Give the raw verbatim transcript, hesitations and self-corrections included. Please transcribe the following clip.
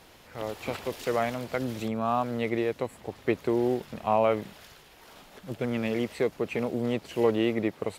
Často třeba jenom tak dřímám, někdy je to v kokpitu, ale úplně nejlíp si odpočinu uvnitř lodi, kdy prostě